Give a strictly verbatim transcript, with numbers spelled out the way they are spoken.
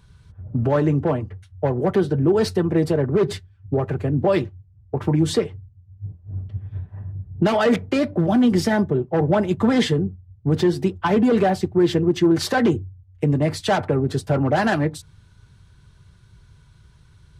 boiling point, or what is the lowest temperature at which water can boil? What would you say? Now I'll take one example or one equation, which is the ideal gas equation, which you will study in the next chapter, which is thermodynamics.